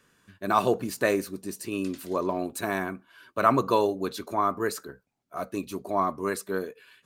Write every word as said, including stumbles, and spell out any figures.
and I hope he stays with this team for a long time. But I'm going to go with Jaquan Brisker. I think Jaquan Brisker